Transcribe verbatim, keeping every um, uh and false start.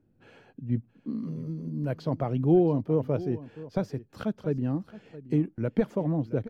du mm, accent parigot, un peu. Enfin, c'est, ça, c'est très, très bien. Et la performance d'acteur